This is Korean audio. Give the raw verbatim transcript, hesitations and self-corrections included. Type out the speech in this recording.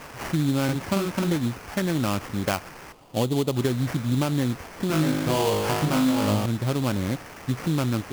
이만 천삼백이십팔 명이 나왔습니다. 어제보다 무려 이십이만 명이 폭증하면서 사십만 명을 넘었는데 하루 만에 육십만 명대